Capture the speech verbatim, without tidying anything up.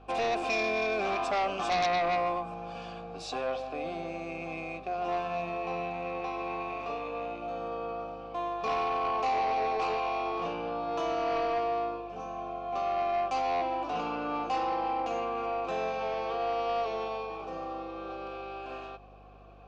A few tons of this earthly delight.